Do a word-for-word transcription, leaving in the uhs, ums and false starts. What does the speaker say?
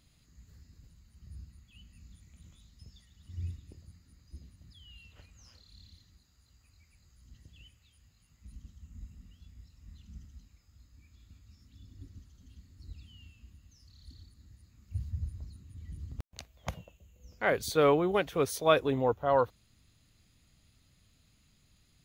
All right, so we went to a slightly more powerful